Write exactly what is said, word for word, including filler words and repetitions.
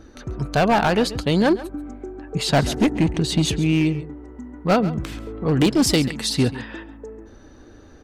Und da war alles drinnen. Ich sag's wirklich, das ist wie ja, Lebenselixier.